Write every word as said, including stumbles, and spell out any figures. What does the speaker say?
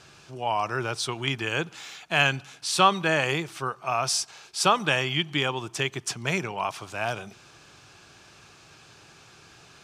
water. That's what we did. And someday, for us, someday you'd be able to take a tomato off of that and